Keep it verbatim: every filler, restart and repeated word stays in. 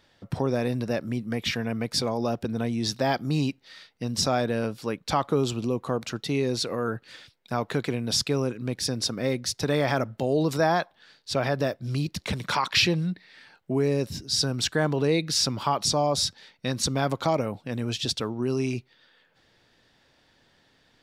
pour that into that meat mixture, and I mix it all up. And then I use that meat inside of like tacos with low carb tortillas, or I'll cook it in a skillet and mix in some eggs. Today I had a bowl of that. So I had that meat concoction with some scrambled eggs, some hot sauce, and some avocado. And it was just a really